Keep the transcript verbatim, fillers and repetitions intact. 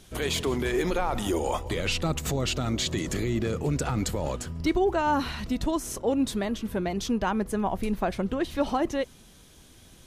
Sprechstunde im Radio. Der Stadtvorstand steht Rede und Antwort. Die Buga, die T U S und Menschen für Menschen. Damit sind wir auf jeden Fall schon durch für heute.